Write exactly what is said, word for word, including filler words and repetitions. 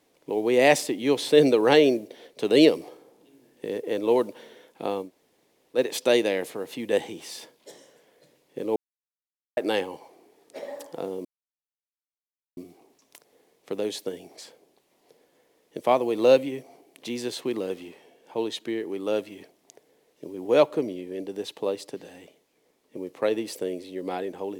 Lord, we ask that you'll send the rain to them. And Lord, um, let it stay there for a few days. And Lord, right now, um, for those things. And Father, we love you. Jesus, we love you. Holy Spirit, we love you. And we welcome you into this place today. And we pray these things in your mighty and holy name.